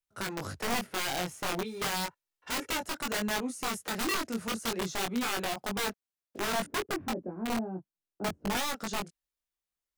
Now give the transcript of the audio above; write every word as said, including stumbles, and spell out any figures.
مختلفة آسيوية. هل تعتقد أن روسيا استغلت الفرصة الإيجابية للعقوبات وفتحت على أسواق جديدة